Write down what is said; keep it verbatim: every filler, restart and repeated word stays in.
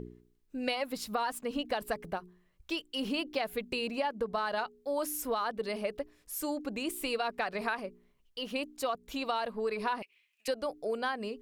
ਮੈਂ ਵਿਸ਼ਵਾਸ ਨਹੀਂ ਕਰ ਸਕਦਾ ਕੀ ਇਹ ਕੈਫੇਟੇਰੀਆ ਦੁਬਾਰਾ ਉਸ ਸੁਆਦ ਰਹਿਤ ਸੂਪ ਦੀ ਸੇਵਾ ਕਰ ਰਿਹਾ ਹੈ। ਇਹ ਚੌਥੀ ਵਾਰ ਹੋ ਰਿਹਾ ਹੈ ਜਦੋਂ ਉਨ੍ਹਾਂ ਨੇ